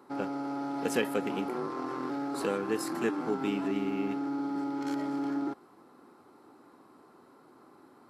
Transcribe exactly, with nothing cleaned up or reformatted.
uh, sorry, for the ink. So this clip will be the